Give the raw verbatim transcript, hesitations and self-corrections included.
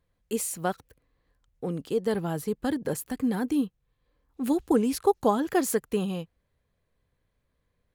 اس وقت ان کے دروازے پر دستک نہ دیں۔ وہ پولیس کو کال کر سکتے ہیں۔